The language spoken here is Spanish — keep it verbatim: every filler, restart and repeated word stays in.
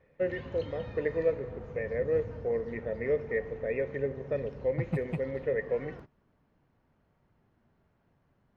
He visto más películas de superhéroes por mis amigos que pues a ellos sí les gustan los cómics, yo no soy mucho de cómics.